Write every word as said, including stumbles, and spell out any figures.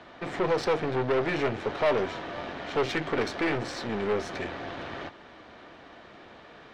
Put herself into revision for college so she could experience university.